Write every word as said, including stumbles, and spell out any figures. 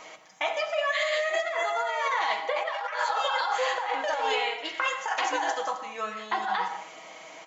I think we are. I don't know eh. Then I also I also start to talk with. We find such excuses to talk to you only. I got ask